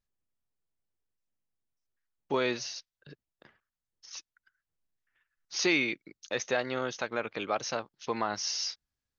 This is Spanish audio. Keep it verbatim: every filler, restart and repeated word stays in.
Pues s- sí, este año está claro que el Barça fue más,